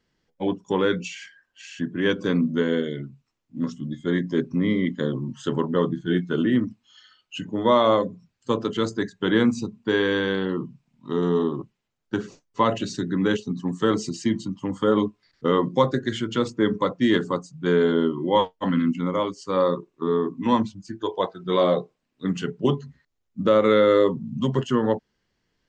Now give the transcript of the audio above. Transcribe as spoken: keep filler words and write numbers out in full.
avut colegi și prieteni de, nu știu, diferite etnii, care se vorbeau diferite limbi și cumva toată această experiență te, te face să gândești într-un fel, să simți într-un fel. Poate că și această empatie față de oameni în general s-a, nu am simțit-o poate de la început, dar după ce m-am